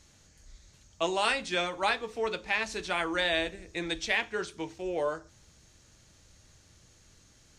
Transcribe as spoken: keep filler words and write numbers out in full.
Elijah, right before the passage I read, in the chapters before,